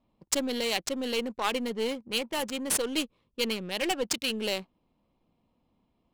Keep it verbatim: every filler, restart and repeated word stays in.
அச்சமில்லை அச்சமில்லைன்னு பாடினது நேதாஜின்னு சொல்லி என்னைய மிரள வச்சுட்டீங்களே.